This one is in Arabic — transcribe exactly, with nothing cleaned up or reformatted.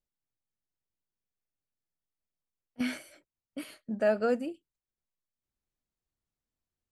الدرجة دي؟